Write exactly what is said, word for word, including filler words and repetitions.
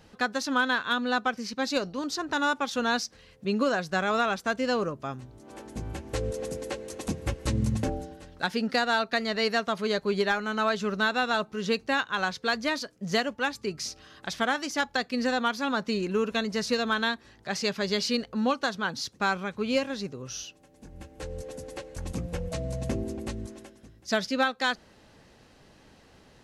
Cap de setmana amb la participació d'un centenar de persones vingudes d'arreu de l'Estat i d'Europa. La finca del Canyadell d'Altafulla acollirà una nova jornada del projecte a les platges Zero Plàstics. Es farà dissabte quinze de març al matí. L'organització demana que s'hi afegeixin moltes mans per recollir residus. S'arxiva el cas